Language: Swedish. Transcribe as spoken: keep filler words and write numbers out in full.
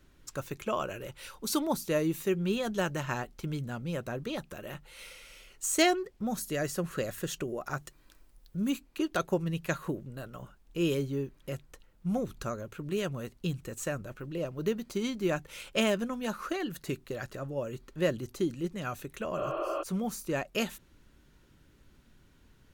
ska förklara det. Och så måste jag ju förmedla det här till mina medarbetare. Sen måste jag som chef förstå att mycket av kommunikationen är ju ett mottagarproblem och ett, inte ett sändarproblem. Och det betyder ju att även om jag själv tycker att jag har varit väldigt tydlig när jag har förklarat, så måste jag efter